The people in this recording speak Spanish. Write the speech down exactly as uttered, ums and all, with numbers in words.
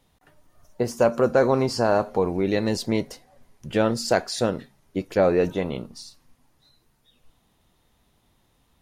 Está protagonizada por William Smith, John Saxon y Claudia Jennings.